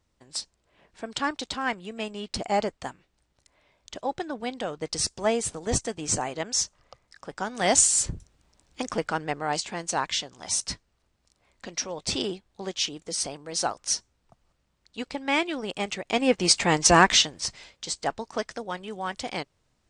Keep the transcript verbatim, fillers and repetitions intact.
From time to time, you may need to edit them. To open the window that displays the list of these items, click on Lists and click on Memorize Transaction List. control T will achieve the same results. You can manually enter any of these transactions. Just double-click the one you want to enter